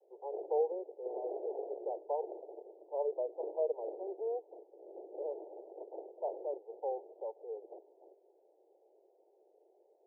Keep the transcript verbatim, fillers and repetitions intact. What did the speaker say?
unfolded, and I think it just got bumped probably by some part of my fin here, and it started to fold itself in.